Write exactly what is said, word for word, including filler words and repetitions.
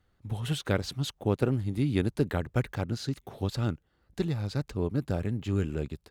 بہٕ اوسُس گرس منٛز کوترن ہٕنٛدِ ینہٕ تہٕ گڑبڑ کرنہٕ سۭتۍ کھوژان تہٕ لہذا تھٲو مےٚ دارین جٲلۍ لٲگِتھ۔